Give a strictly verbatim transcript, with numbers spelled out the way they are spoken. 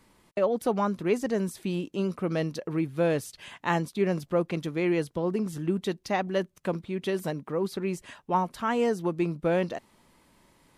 They also want residence fee increment reversed. And students broke into various buildings, looted tablets, computers and groceries while tires were being burned.